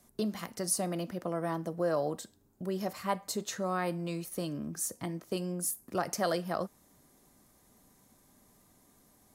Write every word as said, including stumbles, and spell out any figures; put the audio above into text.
impacted so many people around the world, we have had to try new things, and things like telehealth.